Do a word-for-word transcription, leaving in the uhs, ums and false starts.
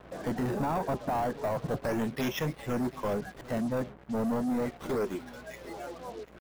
It is now a part of the presentation theory called Standard Monomial theory.